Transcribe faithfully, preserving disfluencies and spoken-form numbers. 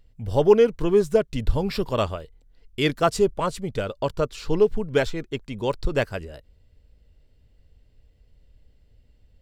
ভবনের প্রবেশদ্বারটি ধ্বংস করা হয়। এর কাছে পাঁচ মিটার অর্থাৎ ষোল ফুট ব্যাসের একটি গর্ত দেখা যায়।